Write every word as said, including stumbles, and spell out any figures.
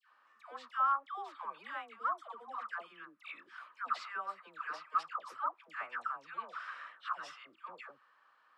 こうした当初の未来では子供がふたりいるっていう、なんか幸せに暮らしてなかったみたいな感じの話の